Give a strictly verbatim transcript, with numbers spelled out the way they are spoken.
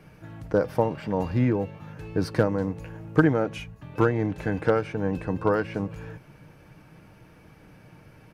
that functional heel is coming, pretty much bringing concussion and compression